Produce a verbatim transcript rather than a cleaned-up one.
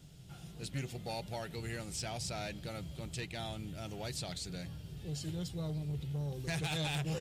this beautiful ballpark over here on the south side. Going to going to take on uh, the White Sox today. Well, see, that's why I went with the ball.